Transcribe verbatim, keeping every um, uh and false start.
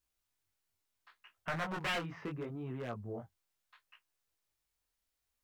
Anamụba ise ga-enye iri abụọ.